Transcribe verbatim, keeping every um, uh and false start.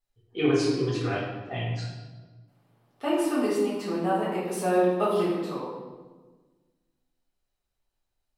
It was it was great. Thanks. Thanks for listening to another episode of Liver Talk.